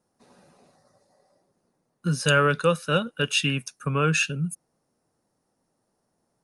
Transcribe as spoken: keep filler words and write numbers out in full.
Zaragoza achieved promotion.